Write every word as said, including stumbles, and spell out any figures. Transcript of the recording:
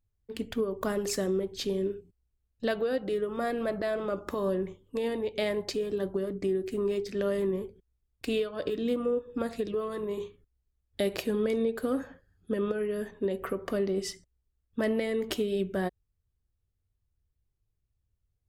ki two kansa me cin. Lagwe odilo man ma dano mapol ngeyo ni en tye lagwe odilo ki ngec loyo-ni kiyubo i limu ma kilwongo ni Ecumenical Memorial Necropolis ma nen ki i bad